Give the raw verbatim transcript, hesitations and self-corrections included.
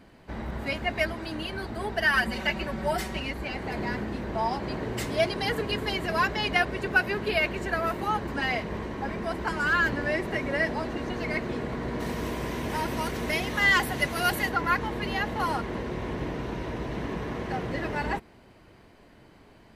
Feita pelo menino do Brás. Ele tá aqui no posto, tem esse F H aqui top. E ele mesmo que fez, eu amei. Daí eu pedi pra vir o quê? Aqui tirar uma foto, né? Pra me postar lá no meu Instagram. Ó, deixa eu chegar aqui. Uma foto bem massa. Depois vocês vão lá conferir a foto. Então, deixa eu parar.